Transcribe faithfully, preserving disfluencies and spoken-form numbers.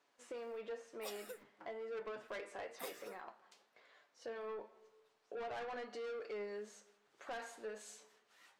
seam we just made, and these are both right sides facing out. So what I want to do is press this